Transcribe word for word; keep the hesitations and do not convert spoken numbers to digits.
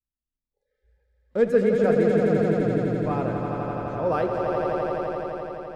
Antes a gente já deixa para o like.